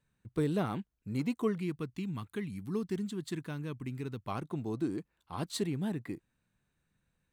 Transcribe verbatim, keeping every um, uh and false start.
இப்ப எல்லாம் நிதிக் கொள்கைய பத்தி மக்கள் இவ்ளோ தெரிஞ்சு வச்சிருக்காங்க அப்படிங்கறத பார்க்கும்போது ஆச்சரியமா இருக்கு.